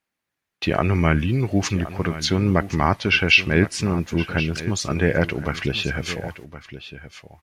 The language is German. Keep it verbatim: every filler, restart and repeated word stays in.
Die Anomalien rufen die Produktion magmatischer Schmelzen und Vulkanismus an der Erdoberfläche hervor.